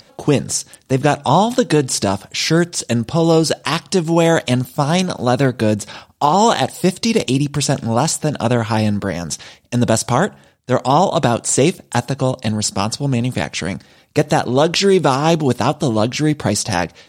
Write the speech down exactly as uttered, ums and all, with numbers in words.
Quince. They've got all the good stuff, shirts and polos, activewear, and fine leather goods, all at fifty to eighty percent less than other high-end brands. And the best part? They're all about safe, ethical, and responsible manufacturing. Get that luxury vibe without the luxury price tag.